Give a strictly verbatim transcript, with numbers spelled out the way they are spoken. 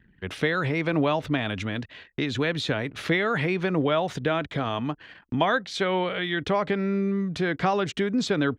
at Fairhaven Wealth Management. His website, fairhaven wealth dot com. Mark, so uh, you're talking to college students and they're